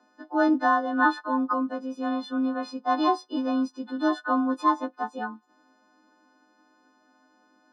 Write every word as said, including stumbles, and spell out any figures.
Cuenta además con competiciones universitarias y de institutos con mucha aceptación.